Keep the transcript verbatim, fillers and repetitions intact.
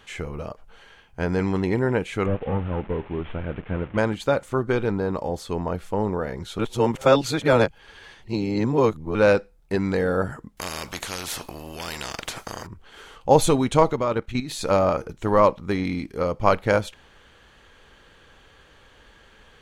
showed up. And then when the internet showed up, all hell broke loose. I had to kind of manage that for a bit, and then also my phone rang. So some fellas he put that in there uh, because why not? Um, also, we talk about a piece uh, throughout the uh, podcast.